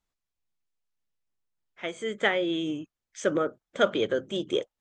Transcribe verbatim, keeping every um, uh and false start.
还是在什么特别的地点？